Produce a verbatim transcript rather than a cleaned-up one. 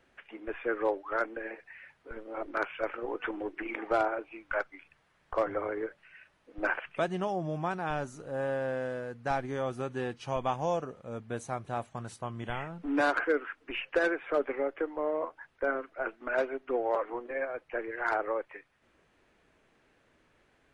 مثل روغن و مصرف اتومبیل و از این قبیل کالاهای نفتی. بعد اینا عموما از دریای آزاد چابهار به سمت افغانستان میرن؟ نه خیر، بیشتر صادرات ما در از مرز دوقارونه از طریق هراته.